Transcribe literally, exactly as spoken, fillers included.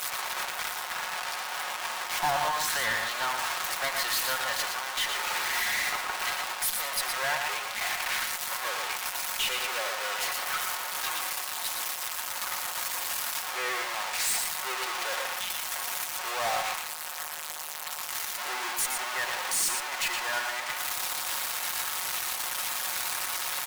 Almost there, you know. Spencer still has his own shit. Spencer's rapping. Look, check it out, guys. Very nice. Look at that. Wow. It's even got a signature down there.